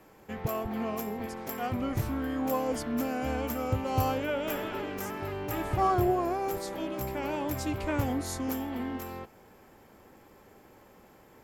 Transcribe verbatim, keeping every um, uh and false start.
Bob knows, and the three wise men are liars. If I worked for the county council,